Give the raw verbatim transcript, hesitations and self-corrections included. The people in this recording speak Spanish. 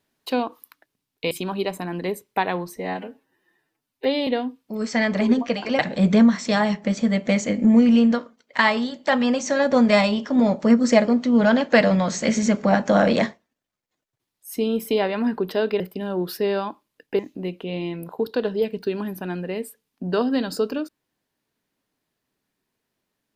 Yo decidimos ir a San Andrés para bucear, pero Uy, San Andrés es tuvimos increíble, es demasiadas especies de peces, muy lindo. Ahí también hay zonas donde ahí como puedes bucear con tiburones, pero no sé si se pueda todavía. sí, sí, habíamos escuchado que era destino de buceo, pe- de que justo los días que estuvimos en San Andrés, dos de nosotros